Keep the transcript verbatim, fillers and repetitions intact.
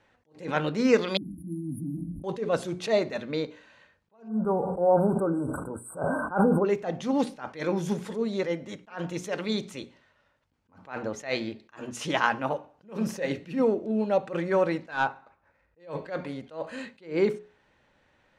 Potevano dirmi, poteva succedermi. Quando ho avuto l'ictus, avevo l'età giusta per usufruire di tanti servizi, ma quando sei anziano non sei più una priorità e ho capito che